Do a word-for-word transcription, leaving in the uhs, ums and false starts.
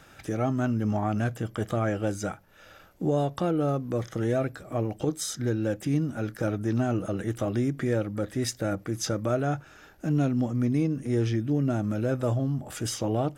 احتراما لمعاناة قطاع غزة. وقال بطريرك القدس للاتين الكاردينال الإيطالي بيير باتيستا بيتسابالا أن المؤمنين يجدون ملاذهم في الصلاة